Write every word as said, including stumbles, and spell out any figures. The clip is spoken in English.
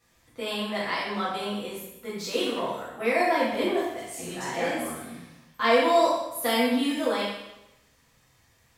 thing that I'm loving is the jade roller. Where have I been with this, you guys? I will send you the like